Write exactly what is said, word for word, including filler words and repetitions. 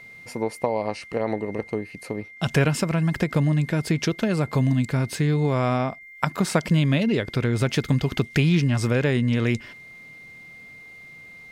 sa dostala až priamo k Robertovi Ficovi. A teraz sa vráťme k tej komunikácii. Čo to je za komunikáciu a ako sa k nej médiá, ktoré ju začiatkom tohto týždňa zverejnili,